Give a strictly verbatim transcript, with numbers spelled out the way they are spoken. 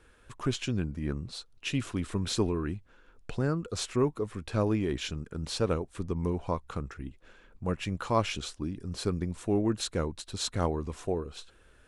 Christian Indians, chiefly from Sillery, planned a stroke of retaliation and set out for the Mohawk country, marching cautiously and sending forward scouts to scour the forest.